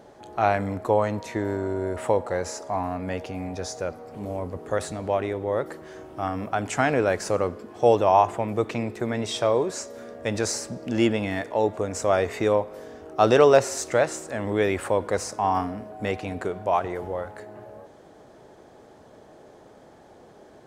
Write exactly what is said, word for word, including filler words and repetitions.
I'm going to focus on making just a more of a personal body of work. Um, I'm trying to like sort of hold off on booking too many shows and just leaving it open so I feel a little less stressed and really focus on making a good body of work.